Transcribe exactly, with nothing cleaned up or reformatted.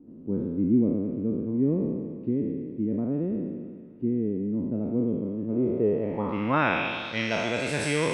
pues digo, yo que tira para que no está de acuerdo con el en continuar en la privatización